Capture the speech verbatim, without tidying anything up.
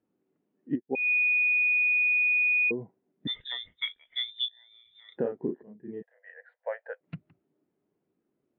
equal that could continue to be exploited.